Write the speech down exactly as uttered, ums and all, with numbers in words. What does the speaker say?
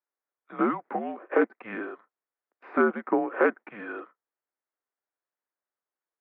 Loophole headgear, cervical headgear.